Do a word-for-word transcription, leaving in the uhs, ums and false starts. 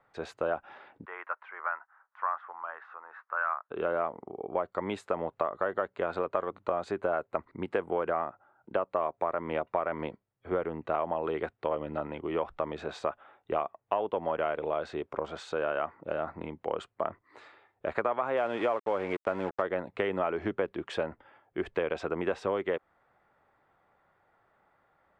ja data-driven transformationista ja, ja, ja vaikka mistä, mutta kaiken kaikkiaan siellä tarkoitetaan sitä, että miten voidaan dataa paremmin ja paremmin hyödyntää oman liiketoiminnan niin kuin johtamisessa ja automoida erilaisia prosesseja ja, ja, ja niin poispäin. Ehkä tämä on vähän jäänyt jalkoihinkin tämän niin kuin kaiken keinoälyhypetyksen yhteydessä, että mitä se oikein